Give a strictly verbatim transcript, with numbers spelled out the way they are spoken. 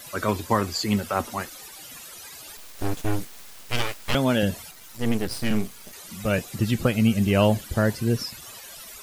Like I was a part of the scene at that point. Gotcha. I don't want to, didn't mean to assume, but did you play any N D L prior to this?